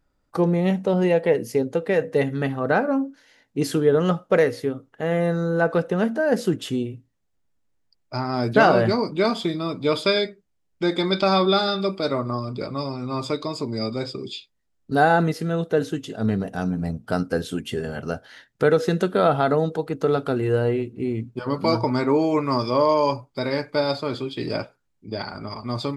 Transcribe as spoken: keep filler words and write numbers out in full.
Comí en estos días que siento que desmejoraron y subieron los precios. En la cuestión esta de sushi, Ah, yo, ¿sabes? yo, yo sí, no, yo sé de qué me estás hablando, pero no, yo no, no soy consumidor de sushi. Nada, a mí sí me gusta el sushi. A mí me, a mí me encanta el sushi, de verdad. Pero siento que bajaron un poquito la calidad y, y Yo me puedo no. comer uno, dos, tres pedazos de sushi y ya, ya, no, no soy